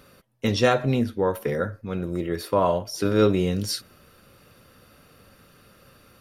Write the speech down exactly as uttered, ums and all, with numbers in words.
In Japanese warfare, when the leaders fall, civilians